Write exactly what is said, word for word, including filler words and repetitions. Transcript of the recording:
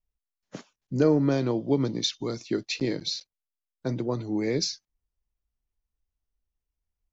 No man or woman is worth your tears, and the one who is?